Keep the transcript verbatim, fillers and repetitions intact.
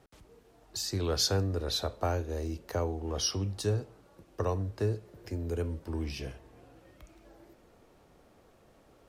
Si la cendra s'apaga i cau la sutja, prompte tindrem pluja.